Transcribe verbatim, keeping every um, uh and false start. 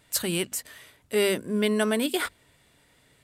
trielt. Øh, men når man ikke